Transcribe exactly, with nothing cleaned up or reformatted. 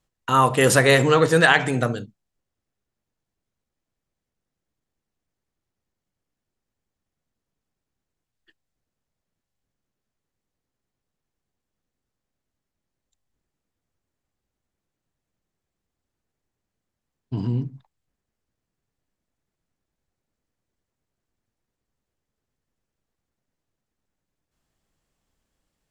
Ah, ok, o sea que es una cuestión de acting también. Ujú.